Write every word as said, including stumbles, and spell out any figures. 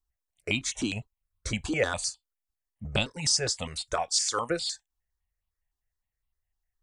H T T P S bentley systems dot service